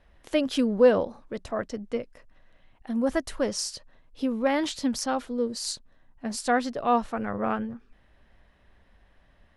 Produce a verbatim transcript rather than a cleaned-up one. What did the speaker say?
"Think you will," retorted Dick, and with a twist, he wrenched himself loose and started off on a run.